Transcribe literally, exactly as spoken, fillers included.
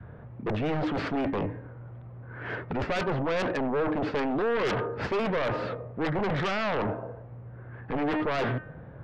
But Jesus was sleeping. The disciples went and woke him, saying, "Lord, save us, we're going to drown." And he replied,